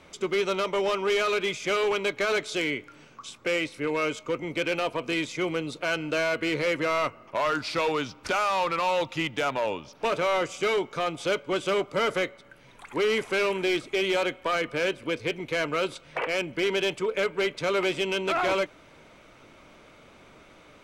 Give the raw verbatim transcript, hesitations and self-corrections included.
To be the number one reality show in the galaxy. Space viewers couldn't get enough of these humans and their behavior. Our show is down in all key demos. But our show concept was so perfect. We filmed these idiotic bipeds with hidden cameras and beam it into every television in the ah. galaxy.